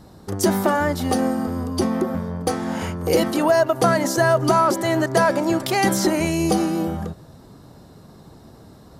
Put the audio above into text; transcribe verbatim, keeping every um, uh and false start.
To find you, if you ever find yourself lost in the dark and you can't see,